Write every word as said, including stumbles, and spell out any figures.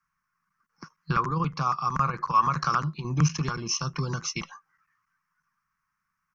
Laurogeita hamarreko hamarkadan industrializatuenak ziren.